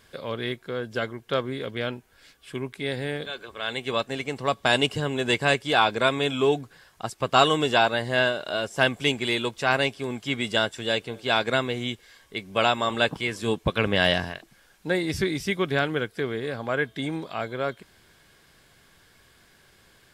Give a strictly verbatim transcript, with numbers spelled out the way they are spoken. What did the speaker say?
और एक जागरूकता भी अभियान शुरू किए हैं। घबराने की बात नहीं, लेकिन थोड़ा पैनिक है। हमने देखा है कि आगरा में लोग अस्पतालों में जा रहे हैं सैंपलिंग के लिए, लोग चाह रहे हैं कि उनकी भी जांच हो जाए, क्योंकि आगरा में ही एक बड़ा मामला केस जो पकड़ में आया है। नहीं, इसी इसी को ध्यान में रखते हुए हमारे टीम आगरा